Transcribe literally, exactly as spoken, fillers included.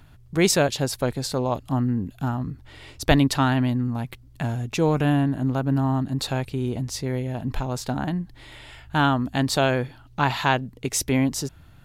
research has focused a lot on um, spending time in like uh, Jordan and Lebanon and Turkey and Syria and Palestine. Um, and so I had experiences